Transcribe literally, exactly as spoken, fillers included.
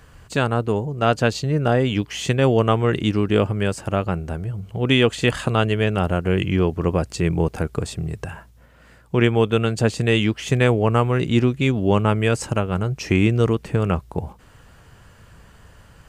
지 않아도 나 자신이 나의 육신의 원함을 이루려 하며 살아간다면 우리 역시 하나님의 나라를 유업으로 받지 못할 것입니다. 우리 모두는 자신의 육신의 원함을 이루기 원하며 살아가는 죄인으로 태어났고